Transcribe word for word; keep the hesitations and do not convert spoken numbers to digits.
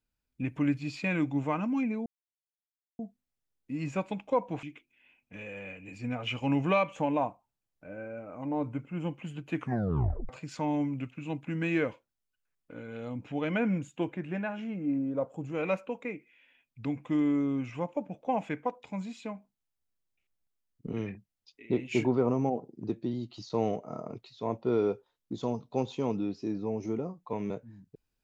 Les politiciens, le gouvernement, il est où? Ils attendent quoi pour Euh, les énergies renouvelables sont là. Euh, on a de plus en plus de technologies. Les batteries sont de plus en plus meilleures. Euh, on pourrait même stocker de l'énergie et la produire et la stocker. Donc, euh, je vois pas pourquoi on fait pas de transition. Hmm. Et Les, les je- gouvernements des pays qui sont, euh, qui sont un peu, qui sont conscients de ces enjeux-là, comme